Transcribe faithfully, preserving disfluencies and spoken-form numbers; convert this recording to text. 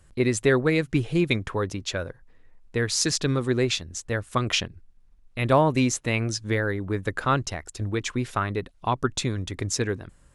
It is their way of behaving towards each other, their system of relations, their function. And all these things vary with the context in which we find it opportune to consider them.